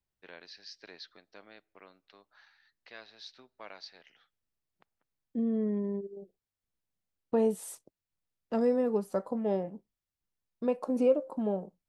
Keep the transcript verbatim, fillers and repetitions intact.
Liberar ese estrés. Cuéntame de pronto, ¿qué haces tú para hacerlo? Mm, pues a mí me gusta como, me considero como